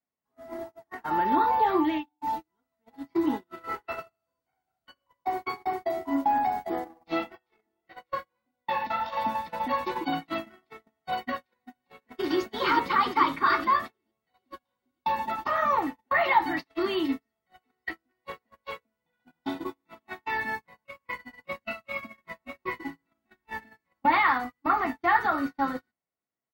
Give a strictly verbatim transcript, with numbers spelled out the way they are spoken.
I'm a long young lady. You look ready to me. Did you see how tight I caught her? Boom! Right up her sleeve. Well, Mama does always tell us